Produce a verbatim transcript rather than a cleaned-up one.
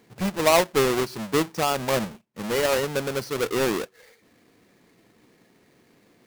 people out there with some big time money, and they are in the Minnesota area.